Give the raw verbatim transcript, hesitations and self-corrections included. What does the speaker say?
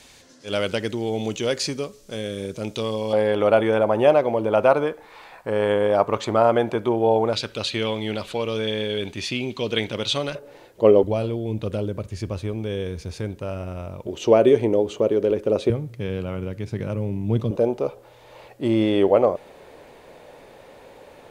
La verdad que tuvo mucho éxito, eh, tanto el horario de la mañana como el de la tarde. Eh, aproximadamente tuvo una aceptación y un aforo de veinticinco o treinta personas, con lo cual hubo un total de participación de sesenta usuarios y no usuarios de la instalación, que la verdad que se quedaron muy contentos. Y bueno,